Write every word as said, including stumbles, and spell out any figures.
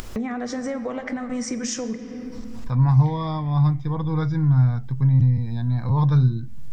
يعني علشان زي ما بقول لك ناوي اسيب الشغل. طب ما هو ما هو انت برضو لازم آه، تكوني يعني واخده